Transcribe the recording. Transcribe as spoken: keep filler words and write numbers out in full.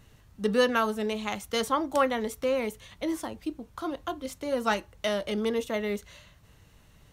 the building I was in, it had stairs. So I'm going down the stairs, and it's like people coming up the stairs, like uh, administrators